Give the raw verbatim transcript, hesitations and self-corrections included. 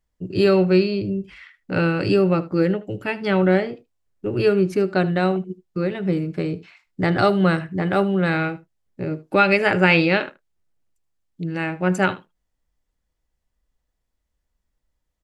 Yêu với ờ, yêu và cưới nó cũng khác nhau đấy. Lúc yêu thì chưa cần đâu, cưới là phải phải đàn ông mà, đàn ông là ờ, qua cái dạ dày á là quan trọng.